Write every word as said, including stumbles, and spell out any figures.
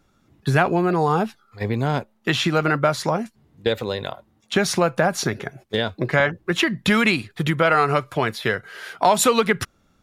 Is that woman alive? Maybe not. Is she living her best life? Definitely not. Just let that sink in. Yeah. Okay. It's your duty to do better on hook points here. Also look at